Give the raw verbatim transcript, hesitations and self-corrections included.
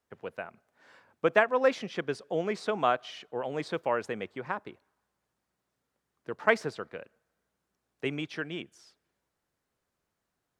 with them. But that relationship is only so much or only so far as they make you happy. Their prices are good. They meet your needs.